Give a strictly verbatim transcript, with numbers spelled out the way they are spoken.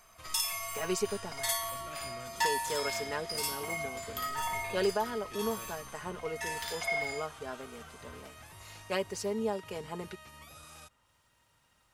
Kävisikö tämä? Kate seurasi näytelmää lumoutuneena ja oli vähällä unohtaa, että hän oli tullut ostamaan lahjaa veljentytölleen ja että sen jälkeen hänen piti